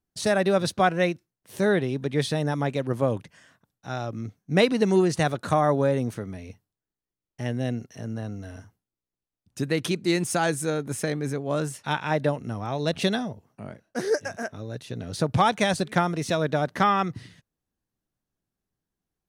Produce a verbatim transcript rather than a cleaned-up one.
said I do have a spot at eight thirty, but you're saying that might get revoked. Um, maybe the move is to have a car waiting for me, and then and then. Uh, Did they keep the insides uh, the same as it was? I, I don't know. I'll let you know. All right, yeah, I'll let you know. So podcast at comedy cellar dot com.